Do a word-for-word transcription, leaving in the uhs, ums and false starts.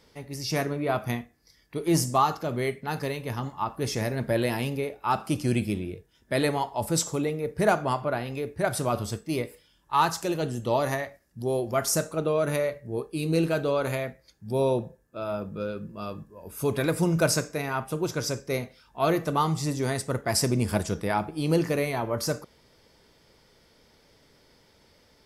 किसी शहर में भी आप हैं, तो इस बात का वेट ना करें कि हम आपके शहर में पहले आएंगे आपकी क्यूरी के लिए, पहले वहाँ ऑफिस खोलेंगे, फिर आप वहाँ पर आएंगे, फिर आपसे बात हो सकती है। आजकल का जो दौर है वो व्हाट्सएप का दौर है, वो ईमेल का दौर है, वो फो टेलीफोन कर सकते हैं, आप सब कुछ कर सकते हैं, और ये तमाम चीज़ें जो हैं इस पर पैसे भी नहीं खर्च होते। आप ईमेल करें या व्हाट्सएप